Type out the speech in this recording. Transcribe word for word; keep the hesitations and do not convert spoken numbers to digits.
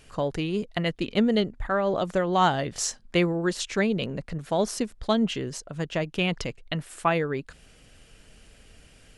difficulty, and at the imminent peril of their lives, they were restraining the convulsive plunges of a gigantic and fiery